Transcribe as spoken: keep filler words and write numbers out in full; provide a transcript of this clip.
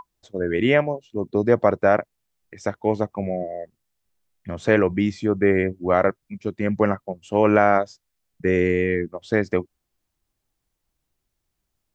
o deberíamos los dos de apartar esas cosas como, no sé, los vicios de jugar mucho tiempo en las consolas, de, no sé, de